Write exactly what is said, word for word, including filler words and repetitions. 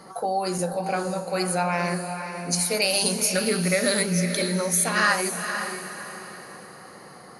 coisa, comprar alguma coisa lá diferente no Rio Grande, que ele não sabe.